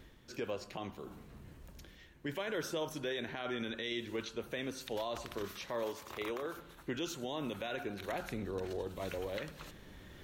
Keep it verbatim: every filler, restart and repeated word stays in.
give us comfort. We find ourselves today inhabiting an age which the famous philosopher Charles Taylor, who just won the Vatican's Ratzinger Award, by the way,